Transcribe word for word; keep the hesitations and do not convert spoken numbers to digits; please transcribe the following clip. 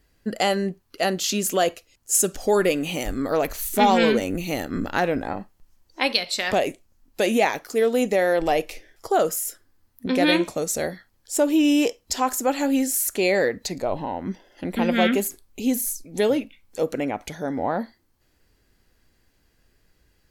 and and she's like supporting him or like following mm-hmm. him. I don't know. I getcha. But but yeah, clearly they're like close, mm-hmm. getting closer. So he talks about how he's scared to go home and kind mm-hmm. of like is he's really opening up to her more.